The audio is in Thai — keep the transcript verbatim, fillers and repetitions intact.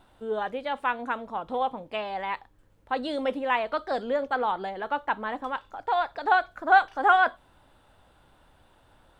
เบื่อที่จะฟังคำขอโทษของแกแล้วพอยืมไปทีไรก็เกิดเรื่องตลอดเลยแล้วก็กลับมาได้คำว่าขอโทษขอโทษขอโทษขอโทษ